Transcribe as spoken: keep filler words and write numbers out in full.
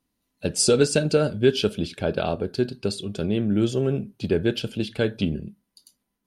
Als Service Center Wirtschaftlichkeit erarbeitet das Unternehmen Lösungen, die der Wirtschaftlichkeit dienen.